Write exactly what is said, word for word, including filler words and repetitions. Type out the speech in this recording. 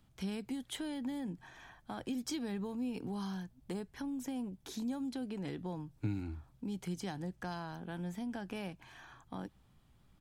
데뷔 초에는 일 집 앨범이 와, 내 평생 기념적인 앨범이 음. 되지 않을까라는 생각에 어,